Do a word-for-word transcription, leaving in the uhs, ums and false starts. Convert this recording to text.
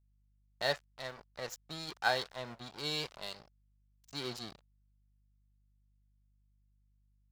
F M S P, I M D A, and C A G.